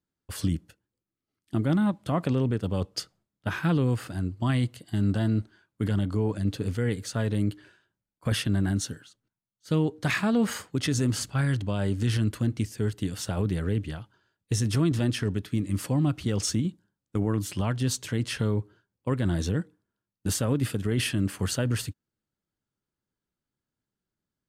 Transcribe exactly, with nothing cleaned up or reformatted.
of Leap. I'm going to talk a little bit about the Haluf and Mike, and then we're going to go into a very exciting question and answers. So the Haluf, which is inspired by Vision twenty thirty of Saudi Arabia, is a joint venture between Informa P L C, the world's largest trade show organizer, the Saudi Federation for Cybersecurity,